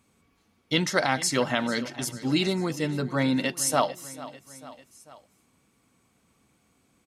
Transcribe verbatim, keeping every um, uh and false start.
Intraaxial hemorrhage is bleeding within the brain itself.